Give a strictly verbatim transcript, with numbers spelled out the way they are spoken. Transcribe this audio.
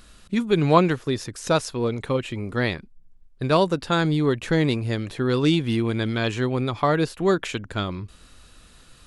You've been wonderfully successful in coaching Grant, and all the time you were training him to relieve you in a measure when the hardest work should come.